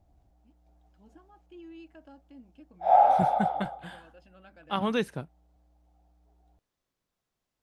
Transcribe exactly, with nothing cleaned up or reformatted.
戸ざまっていう言い方ってんの結構難しい私の中で。あ、本当ですか？